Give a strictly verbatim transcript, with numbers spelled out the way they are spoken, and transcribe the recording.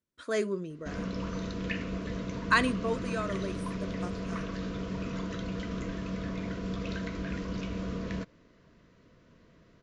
play with me, bro. I need both of y'all to lace the fuck up.